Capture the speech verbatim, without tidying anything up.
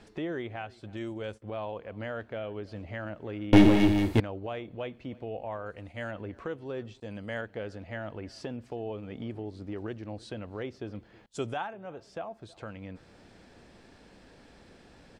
theory has to do with, well, America was inherently, you know, white white people are inherently privileged and America is inherently sinful and the evils of the original sin of racism. So that in of itself is turning in.